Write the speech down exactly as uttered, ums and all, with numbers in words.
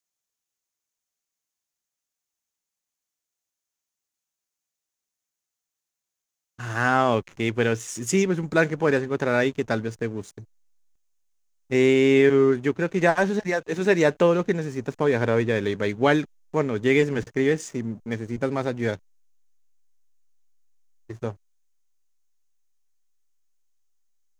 Ah, ok, pero sí, sí, es un plan que podrías encontrar ahí que tal vez te guste. Eh, yo creo que ya eso sería, eso sería todo lo que necesitas para viajar a Villa de Leyva. Igual cuando llegues me escribes si necesitas más ayuda. Listo.